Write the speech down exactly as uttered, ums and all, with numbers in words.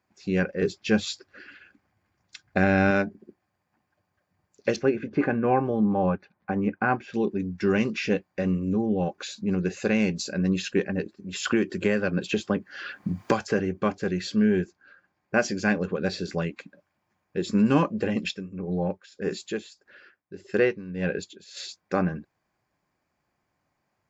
here is just uh, it's like if you take a normal mod and you absolutely drench it in no-locks, you know, the threads, and then you screw it and it you screw it together, and it's just like buttery, buttery smooth. That's exactly what this is like. It's not drenched in no-locks. It's just the thread in there is just stunning.